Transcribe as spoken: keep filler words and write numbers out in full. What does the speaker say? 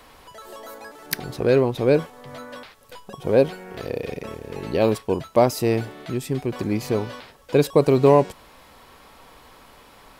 Vamos a ver, vamos a ver. Vamos a ver. Eh, yardas por pase. Yo siempre utilizo tres cuatro drops.